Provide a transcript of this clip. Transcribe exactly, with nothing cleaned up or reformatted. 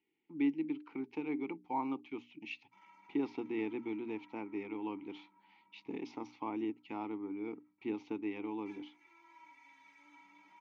Belli bir kritere göre puanlatıyorsun işte. Piyasa değeri bölü defter değeri olabilir. İşte esas faaliyet kârı bölü piyasa değeri olabilir.